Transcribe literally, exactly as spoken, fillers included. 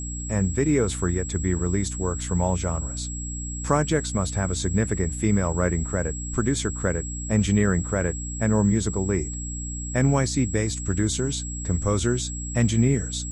and videos for yet to be released works from all genres. Projects must have a significant female writing credit, producer credit, engineering credit, and or musical lead. N Y C-based producers, composers, engineers,